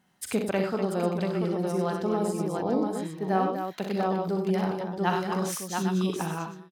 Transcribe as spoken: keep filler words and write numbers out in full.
prechodové obdobie medzi letom a zimou, teda takého obdobia ľahkosti a